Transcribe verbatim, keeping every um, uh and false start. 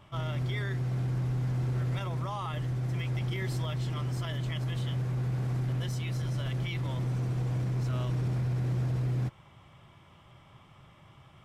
uh, gear or metal rod to make the gear selection on the side of the transmission, and this uses a cable. So